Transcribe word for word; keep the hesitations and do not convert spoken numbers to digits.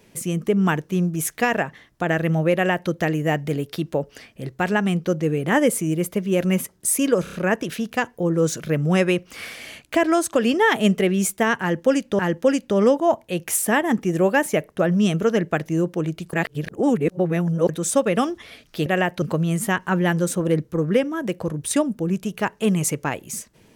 presidente Martín Vizcarra para remover a la totalidad del equipo. El Parlamento deberá decidir este viernes si los ratifica o los remueve. Carlos Colina entrevista al, polito- al politólogo, exar antidrogas y actual miembro del partido político Soberón, quien comienza hablando sobre el problema de corrupción política en ese país.